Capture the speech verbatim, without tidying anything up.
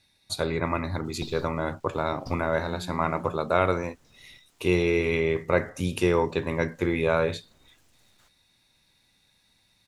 salir a manejar bicicleta una vez por la, una vez a la semana por la tarde, que practique o que tenga actividades